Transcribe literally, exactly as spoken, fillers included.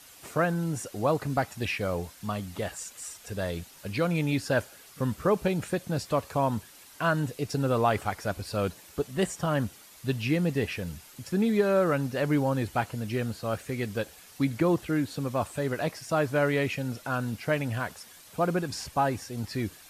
Friends, welcome back to the show. My guests today are Johnny and Youssef from propane fitness dot com, and it's another Life Hacks episode, but this time the gym edition. It's the new year and everyone is back in the gym, so I figured that we'd go through some of our favorite exercise variations and training hacks, quite a bit of spice into